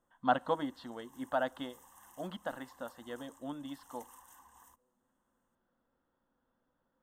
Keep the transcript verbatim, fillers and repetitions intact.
Markovich, güey, y para que un guitarrista se lleve un disco